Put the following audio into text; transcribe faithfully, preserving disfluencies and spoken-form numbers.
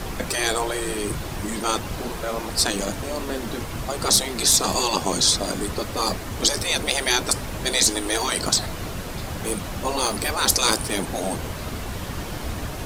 Jälkeen oli hyvät tunnelmat, sen jälkeen on menty aika synkissä alhoissa. Eli tota, jos et tiedä mihin mä tästä menisin, niin me oikaisen. Niin ollaan keväästä lähtien puhunut